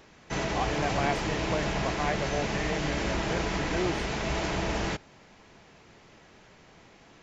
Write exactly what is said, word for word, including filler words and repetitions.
Uh, in that last game, playing from behind the whole game and didn't produce.